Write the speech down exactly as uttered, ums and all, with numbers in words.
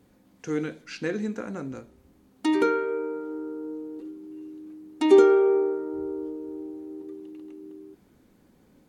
Töne schnell hintereinander.